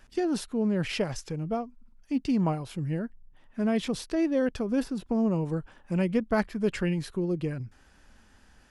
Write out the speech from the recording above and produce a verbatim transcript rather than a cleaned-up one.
She has a school near Shaston, about eighteen miles from here, and I shall stay there till this is blown over and I get back to the training school again.